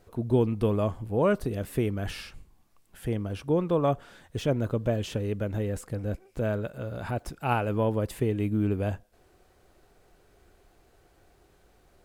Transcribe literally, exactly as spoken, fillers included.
gondola volt, ilyen fémes, fémes gondola, és ennek a belsejében helyezkedett el, hát állva vagy félig ülve